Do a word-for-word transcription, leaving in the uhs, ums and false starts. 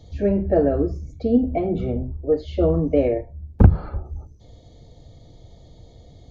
Stringfellow's steam engine was shown there.